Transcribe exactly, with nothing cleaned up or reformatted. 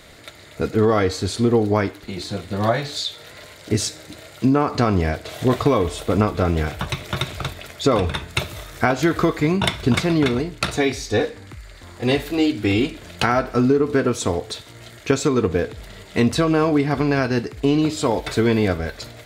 that the rice, this little white piece of the rice, is not done yet. We're close, but not done yet. So, as you're cooking, continually taste it, and if need be, add a little bit of salt. Just a little bit. Until now, we haven't added any salt to any of it.